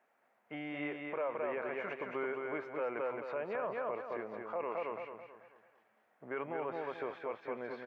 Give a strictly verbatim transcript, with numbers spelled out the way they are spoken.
И правда, я хочу, чтобы вы стали функционером спортивным, хорошим. Вернулось все в спортивный